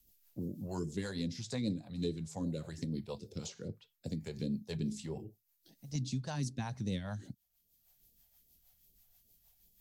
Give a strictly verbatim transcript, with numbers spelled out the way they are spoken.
were very interesting. And I mean, they've informed everything we built at Postscript. I think they've been, they've been fuel. Did you guys back there